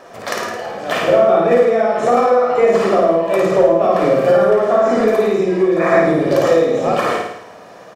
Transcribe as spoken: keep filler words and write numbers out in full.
Pelataan neljä, Saara Keskitalo, Espoon Tapio. Tänä vuonna kaksi viisi yhdeksän seitsemän.